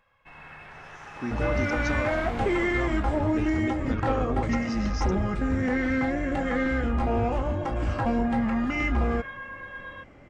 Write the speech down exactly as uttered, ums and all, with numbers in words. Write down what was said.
Kui koodid on saadud, programm leiti mitmel korral uuesti sisestada.